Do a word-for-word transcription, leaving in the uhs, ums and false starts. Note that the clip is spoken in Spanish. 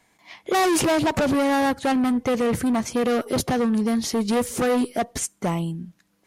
La isla es la propiedad actualmente del financiero estadounidense Jeffrey Epstein.